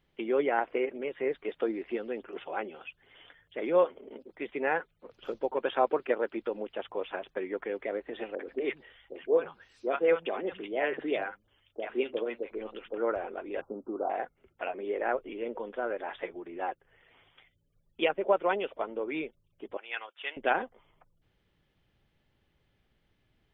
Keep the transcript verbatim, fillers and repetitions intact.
que yo ya hace meses que estoy diciendo, incluso años. O sea, yo, Cristina, soy poco pesado porque repito muchas cosas, pero yo creo que a veces es repetir es bueno. Yo hace ocho años que ya decía que a ciento veinte kilómetros por hora la vía cintura, ¿eh? para mí era ir en contra de la seguridad. Y hace cuatro años, cuando vi que ponían ochenta,